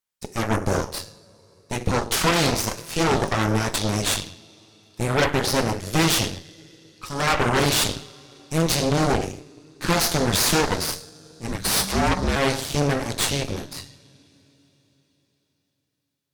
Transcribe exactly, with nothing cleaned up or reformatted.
ever built. They built trains that fueled our imagination. They represented vision, collaboration, ingenuity, customer service, and extraordinary human achievement.